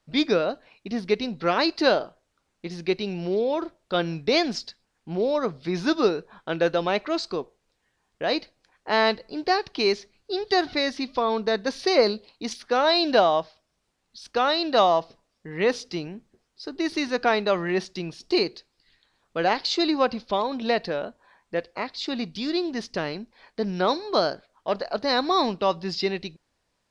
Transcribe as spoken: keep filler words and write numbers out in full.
bigger, it is getting brighter. It is getting more condensed, more visible under the microscope, right? And in that case, interface, he found that the cell is kind of, it's kind of resting. So this is a kind of resting state. But actually what he found later, that actually during this time, the number or the, or the amount of this genetic